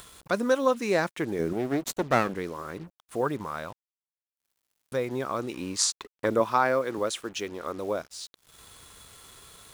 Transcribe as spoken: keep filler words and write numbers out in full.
By the middle of the afternoon, we reached the boundary line, forty mile, Pennsylvania on the east, and Ohio and West Virginia on the west.